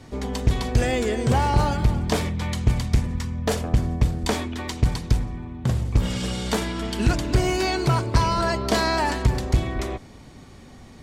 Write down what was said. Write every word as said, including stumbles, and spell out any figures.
Playing loud. Look me